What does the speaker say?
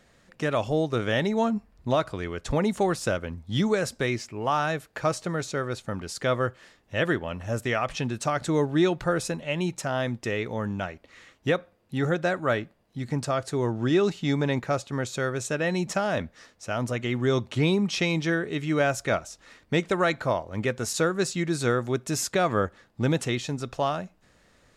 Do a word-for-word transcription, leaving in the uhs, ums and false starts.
get a hold of anyone? Luckily, with twenty-four seven U S-based live customer service from Discover, everyone has the option to talk to a real person anytime, day or night. Yep, you heard that right. You can talk to a real human in customer service at any time. Sounds like a real game changer if you ask us. Make the right call and get the service you deserve with Discover. Limitations apply.